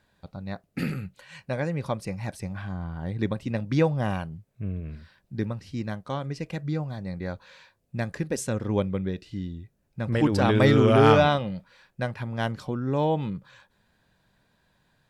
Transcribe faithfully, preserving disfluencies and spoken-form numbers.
ตอนเนี้ย นางก็จะมีความเสียงแหบเสียงหายหรือบางทีนางเบี้ยวงานหรือบางทีนางก็ไม่ใช่แค่เบี้ยวงานอย่างเดียวนางขึ้นไปสรวนบนเวทีนางพูดจาไม่รู้เรื่องนางทำงานเขาล่ม